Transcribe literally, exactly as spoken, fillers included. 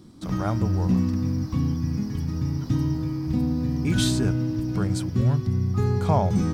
around the world. Each sip brings warmth, calm,